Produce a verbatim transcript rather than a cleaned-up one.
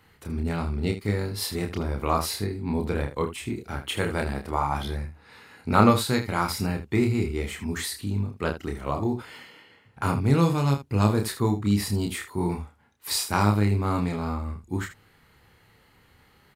Měla měkké, světlé vlasy, modré oči a červené tváře. Na nose krásné pyhy, jež mužským pletly hlavu, a milovala plaveckou písničku Vstávej, má milá, už